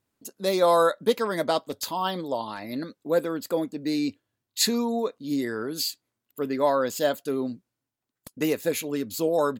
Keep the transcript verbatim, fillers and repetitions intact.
they are bickering about the timeline, whether it's going to be two years for the R S F to be officially absorbed